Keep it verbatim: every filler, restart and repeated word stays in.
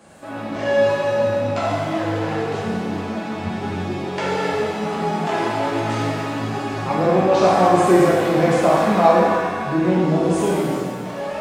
Agora eu vou mostrar para vocês aqui o resultado final do meu novo sorriso.